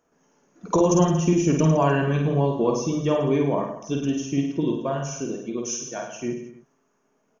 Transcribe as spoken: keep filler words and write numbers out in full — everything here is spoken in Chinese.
高双区是中华人民共和国新疆维吾尔自治区吐鲁番市的一个市辖区。